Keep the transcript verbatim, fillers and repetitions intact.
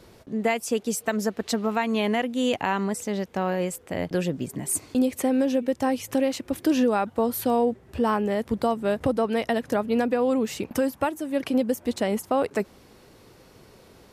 dać jakieś tam zapotrzebowanie energii, a myślę, że to jest duży biznes. I nie chcemy, żeby ta historia się powtórzyła, bo są plany budowy podobnej elektrowni na Białorusi. To jest bardzo wielkie niebezpieczeństwo. Tak